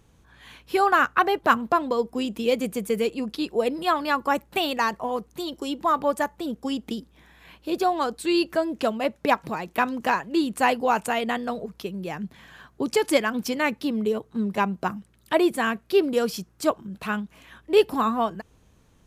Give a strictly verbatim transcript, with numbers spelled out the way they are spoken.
休啦，啊要放放无规矩，一一一一尤其话尿尿怪顶力哦，顶规半晡才顶几滴。迄种哦水管强要逼破的感觉，你知我知，咱拢有经验。有足侪人真爱禁尿，毋甘放。啊，你知影禁尿是足毋通。你看吼，